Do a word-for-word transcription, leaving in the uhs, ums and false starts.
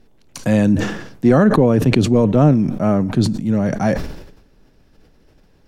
And the article, I think, is well done because, um, you know, I, I